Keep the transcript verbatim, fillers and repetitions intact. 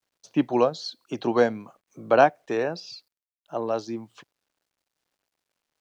En les estípules hi trobem bràctees en les inflorescències.